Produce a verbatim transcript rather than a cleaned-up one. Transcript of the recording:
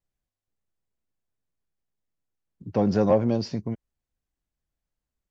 Então, dezenove menos cinco mil.